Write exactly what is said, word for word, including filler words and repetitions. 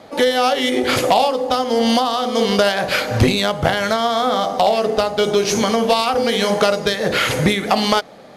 के आई औरतां नूं मान हुंदा है धियां भैणां औरतां ते दुश्मन वार नहीं करदे भी अम्मा